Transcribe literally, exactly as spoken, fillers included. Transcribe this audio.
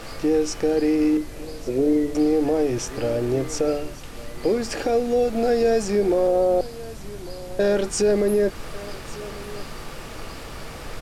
Где скорей выдни мои странница, пусть холодная зима сердце мне